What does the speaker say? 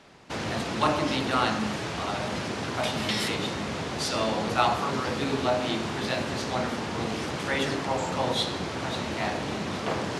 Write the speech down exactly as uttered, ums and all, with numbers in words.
as to what can be done uh, with percussion education. So without further ado, let me present this wonderful group, Fraser Provocost Percussion Academy.